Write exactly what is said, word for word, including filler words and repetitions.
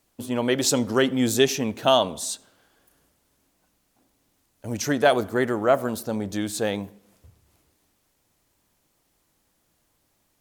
You know, maybe some great musician comes, and we treat that with greater reverence than we do saying,